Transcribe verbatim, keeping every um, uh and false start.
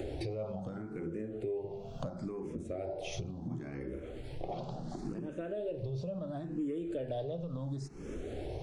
सजा मुकर्रर कर दें तो कत्ल व फसाद शुरू हो जाएगा। मैंने कहा अगर दूसरे मज़ाहिब भी यही कर डालें तो लोग इस